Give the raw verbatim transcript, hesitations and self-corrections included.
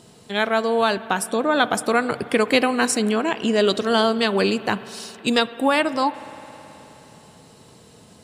agarrado al pastor o a la pastora, no, creo que era una señora, y del otro lado mi abuelita. Y me acuerdo